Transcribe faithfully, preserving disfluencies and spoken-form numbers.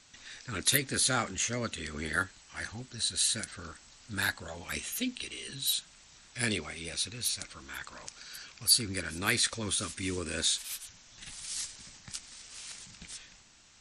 I'm going to take this out and show it to you here. I hope this is set for macro. I think it is. Anyway, yes, it is set for macro. Let's see if we can get a nice close-up view of this.